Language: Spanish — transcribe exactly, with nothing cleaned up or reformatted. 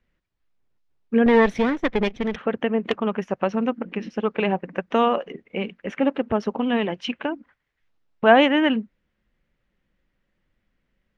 La universidad se tiene que unir fuertemente con lo que está pasando porque eso es algo que les afecta a todo. Eh, eh, es que lo que pasó con lo de la chica fue ahí desde el